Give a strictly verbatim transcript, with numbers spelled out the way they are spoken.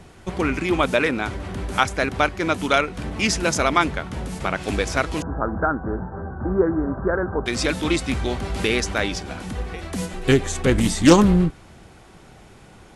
por el río Magdalena hasta el Parque Natural Isla Salamanca para conversar con sus habitantes y evidenciar el potencial turístico de esta isla. Expedición